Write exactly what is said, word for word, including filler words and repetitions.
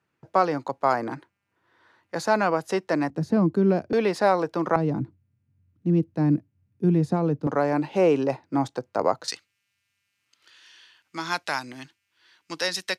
paljonko painan. Ja sanovat sitten, että se on kyllä yli sallitun rajan, nimittäin yli sallitun rajan heille nostettavaksi. Mä hätäännyin, mutta en sitten